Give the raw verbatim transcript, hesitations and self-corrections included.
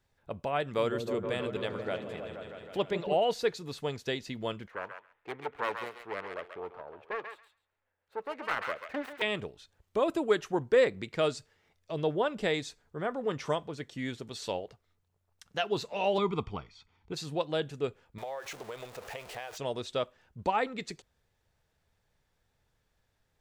of Biden voters to abandon the Democratic candidate, flipping all six of the swing states he won to Trump, giving the president three electoral college votes. So think about that. Two scandals, both of which were big because on the one case, remember when Trump was accused of assault? That was all over the place. This is what led to the march for the women with the pink hats and all this stuff. Biden gets accused.